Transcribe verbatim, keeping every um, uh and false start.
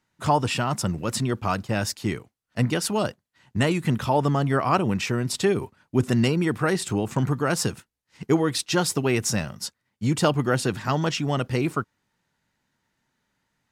Call the shots on what's in your podcast queue. And guess what? Now you can call them on your auto insurance too with the Name Your Price tool from Progressive. It works just the way it sounds. You tell Progressive how much you want to pay for.